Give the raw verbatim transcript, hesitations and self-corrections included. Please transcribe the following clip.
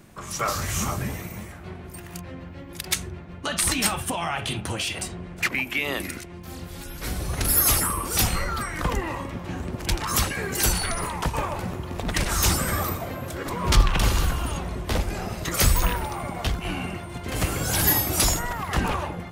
Very funny. Let's see how far I can push it. Begin.